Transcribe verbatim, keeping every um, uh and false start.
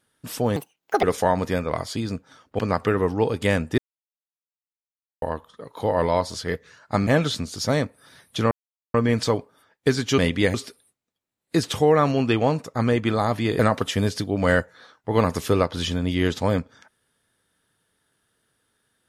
fine, got a bit of form at the end of last season, but in that bit of a rut again, this or cut our losses here, and Henderson's the same. Do you know what I mean? So is it just maybe just, is Thuram one they want, and maybe Lavia an opportunistic one where we're going to have to fill that position in a year's time?